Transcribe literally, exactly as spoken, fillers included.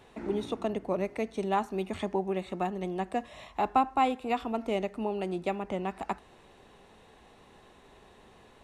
bu ñu sukkandikoo rek ci laas mi joxe boobu le xibaar nañ nag papa yi ki nga xamante ne rek moom la ñu jamate nag ak